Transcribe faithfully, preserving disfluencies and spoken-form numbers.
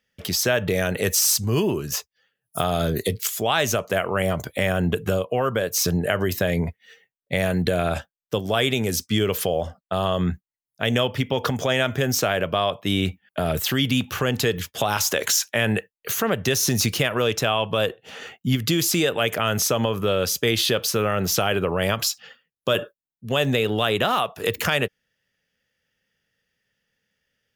like you said, Dan, it's smooth. Uh, it flies up that ramp and the orbits and everything. And uh, the lighting is beautiful. Um, I know people complain on Pinside about the uh, three D printed plastics. And from a distance, you can't really tell, but you do see it like on some of the spaceships that are on the side of the ramps. But when they light up, it kind of